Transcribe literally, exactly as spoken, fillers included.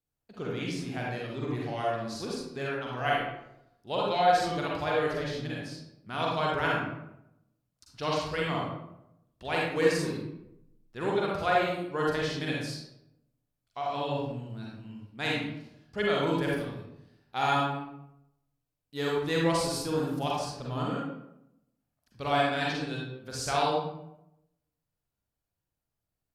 It could have easily had them a little bit higher on this list. They're at number eight. A lot of guys who are going to play rotation minutes. Malachi Branham, Josh Primo, Blake Wesley. They're all going to play rotation minutes. Oh, maybe. Primo will definitely. Um, yeah, their roster's still in flux at the moment. But I imagine that Vassell